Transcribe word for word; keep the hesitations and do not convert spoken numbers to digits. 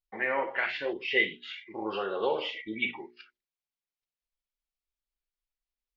Romeo caça ocells, rosegadors i micos.